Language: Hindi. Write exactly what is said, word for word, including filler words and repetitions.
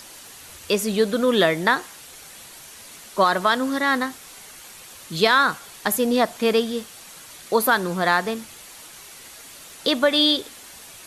इस युद्ध नूं लड़ना, कौरवां नूं हराना, या असीं निहत्थे रहीए, वो सानूं हरा देण। ये बड़ी